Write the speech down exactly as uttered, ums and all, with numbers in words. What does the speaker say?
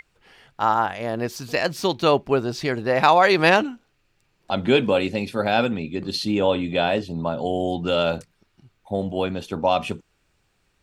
Uh, and it's, it's Edsel Dope with us here today. How are you, man? I'm good, buddy. Thanks for having me. Good to see all you guys and my old uh, homeboy, Mister Bob Chappelle.